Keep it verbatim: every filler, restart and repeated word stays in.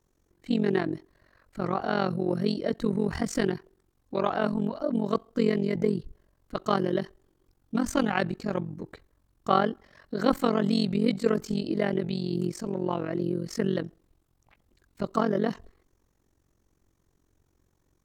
في منامه فرآه وهيئته حسنة ورآه مغطيا يديه فقال له: ما صنع بك ربك؟ قال: غفر لي بهجرتي إلى نبيه صلى الله عليه وسلم. فقال له: